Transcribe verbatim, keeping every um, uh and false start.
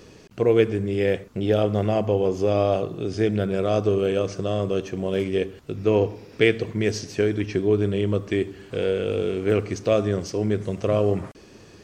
Proveden je javna nabava za zemljane radove. Ja se nadam da ćemo negdje do petog mjeseca iduće godine imati e, veliki stadion sa umjetnom travom.